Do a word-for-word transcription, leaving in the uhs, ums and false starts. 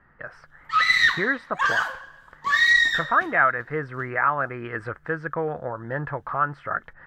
Yes. Here's the plot. To find out if his reality is a physical or mental construct,